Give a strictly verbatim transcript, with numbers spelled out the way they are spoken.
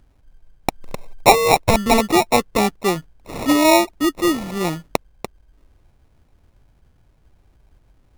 Abladzo etɔ̃ ko sie ŋuti ve.